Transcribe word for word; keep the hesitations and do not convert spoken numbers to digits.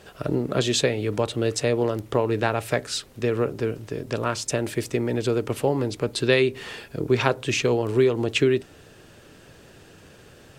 And as you say, you're bottom of the table, and probably that affects the the, the, the last ten, fifteen minutes of the performance. But today uh, we had to show a real maturity.